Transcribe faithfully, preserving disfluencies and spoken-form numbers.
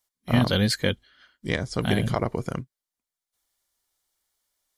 Yeah, um, that is good. Yeah, so I'm getting uh, caught up with him.